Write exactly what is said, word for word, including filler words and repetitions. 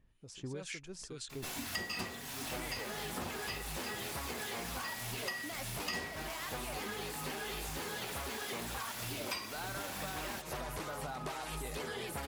She wished to escape.